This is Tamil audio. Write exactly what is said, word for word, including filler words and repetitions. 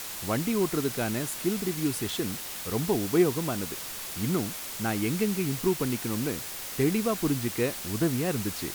வண்டி ஓட்டுறதுக்கான ஸ்கில் ரிவ்யூ செஷன் ரொம்ப உபயோகமானது, இன்னும் நான் எங்கெங்க இம்ப்ரூவ் பண்ணிக்கணும்னு தெளிவா புரிஞ்சுக்க உதவியா இருந்துச்சு.